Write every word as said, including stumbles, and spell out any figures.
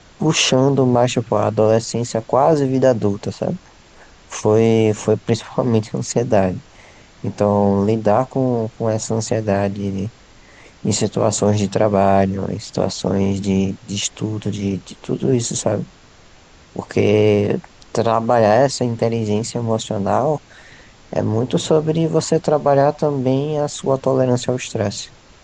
puxando mais, tipo, a adolescência, quase vida adulta, sabe? Foi, foi principalmente ansiedade. Então, lidar com, com essa ansiedade em situações de trabalho, em situações de, de estudo, de, de tudo isso, sabe? Porque trabalhar essa inteligência emocional é muito sobre você trabalhar também a sua tolerância ao estresse.